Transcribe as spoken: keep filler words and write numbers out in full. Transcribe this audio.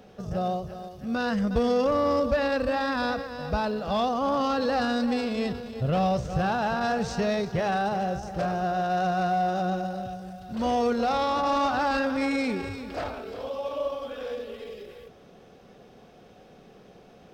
محبوب رب العالمین را سر شکسته مولا امیر